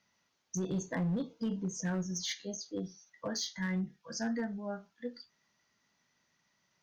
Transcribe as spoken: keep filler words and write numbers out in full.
Sie ist ein Mitglied des Hauses Schleswig-Holstein-Sonderburg-Glücksburg.